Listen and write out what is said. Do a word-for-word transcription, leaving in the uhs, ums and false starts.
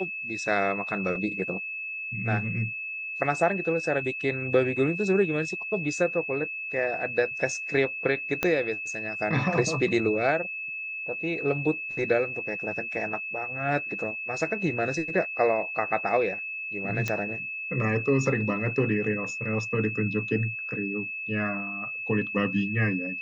bisa makan babi gitu. Nah, Mhm mhm. penasaran gitu loh cara bikin babi guling itu sebenarnya gimana sih? Kok bisa tuh aku lihat kayak ada tes kriuk-kriuk gitu ya biasanya kan. Crispy di luar, tapi lembut di dalam tuh kayak kelihatan kayak enak banget gitu. Masaknya gimana sih Kak? Kalau Kakak tahu ya, gimana caranya? Nah, itu sering banget tuh di reels-reels tuh ditunjukin kriuknya kulit babinya ya.